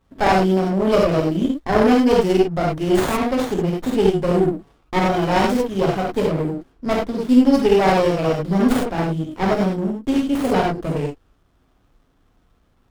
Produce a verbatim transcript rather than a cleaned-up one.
ತಾಯಿನ ಮೂಲಗಳಲ್ಲಿ ಔರಂಗಜೇಬ್ ಬಗ್ಗೆ ಸಾಕಷ್ಟು ಮೆಚ್ಚುಗೆ ಇದ್ದರೂ ಅವನ ರಾಜಕೀಯ ಹತ್ಯೆಗಳು ಮತ್ತು ಹಿಂದೂ ದೇವಾಲಯಗಳ ಧ್ವಂಸಕ್ಕಾಗಿ ಅವನನ್ನು ಟೀಕಿಸಲಾಗುತ್ತದೆ.